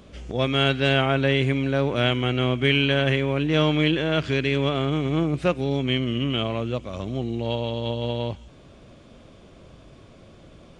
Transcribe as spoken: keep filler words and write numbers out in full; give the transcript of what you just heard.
وماذا عليهم لو آمنوا بالله واليوم الآخر وأنفقوا مما رزقهم الله